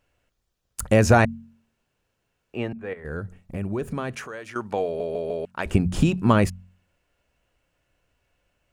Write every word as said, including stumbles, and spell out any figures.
as I in there, and with my treasure bowl, I can keep my